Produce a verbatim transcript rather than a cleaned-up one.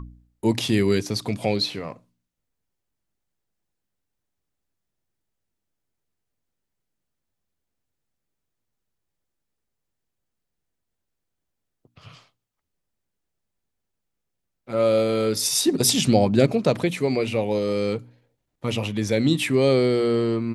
Ok, ouais, ça se comprend aussi, ouais. Euh, si, si, bah si, je m'en rends bien compte après, tu vois, moi, genre, euh, enfin, genre j'ai des amis, tu vois.